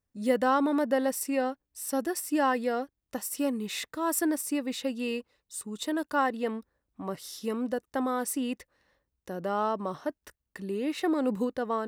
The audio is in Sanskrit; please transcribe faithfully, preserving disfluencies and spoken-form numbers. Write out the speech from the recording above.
यदा मम दलस्य सदस्याय तस्य निष्कासनस्य विषये सूचनकार्यं मह्यं दत्तम् आसीत् तदा महत् क्लेशम् अनुभूतवान्।